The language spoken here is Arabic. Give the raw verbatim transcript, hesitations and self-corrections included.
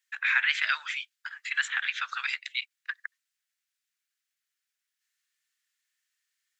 حريفة أوي فيه، في ناس حريفة بغباء فيه.